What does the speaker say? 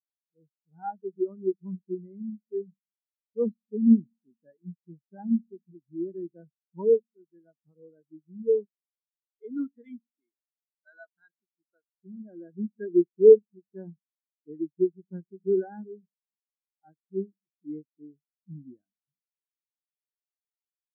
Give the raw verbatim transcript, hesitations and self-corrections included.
Das tragende continente sostenistica in che sante preghiere d'ascolto della parola di Dio e nutriti dalla partecipazione alla vita liturgica delle chiese particolari a cui siete inviati.